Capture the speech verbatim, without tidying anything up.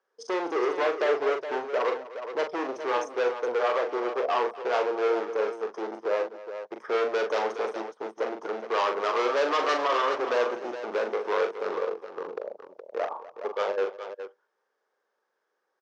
Stimmt, ich wollte eigentlich recht gut, aber natürlich, du hast recht, wenn der Arbeitgeber für ausschreiben will, das ist natürlich äh, bequem, da muss man sich nicht damit rumschlagen. Aber wenn man dann mal angemeldet ist und wenn das läuft, dann läuft es. Ja, von daher.